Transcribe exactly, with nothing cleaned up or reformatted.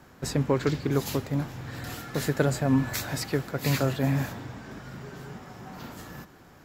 Simple चूड़ी की look होती है ना, उसी तरह से हम इसकी कटिंग कर रहे हैं।